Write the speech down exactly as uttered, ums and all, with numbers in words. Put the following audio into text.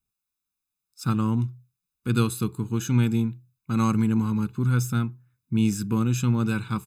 سلام، به داستاکو خوش اومدین. من آرمین محمدپور هستم، میزبان شما در هفت